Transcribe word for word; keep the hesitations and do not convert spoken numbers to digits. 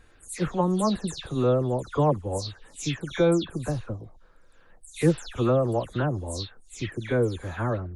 If one wanted to learn what God was, he should go to Bethel. If to learn what man was, he should go to Haran.